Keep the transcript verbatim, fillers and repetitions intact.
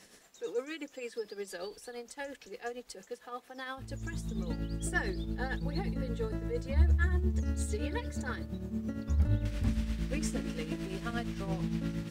But we're really pleased with the results, and in total it only took us half an hour to press them all. So uh, we hope you've enjoyed the video, and see you next time. Recently the Hydro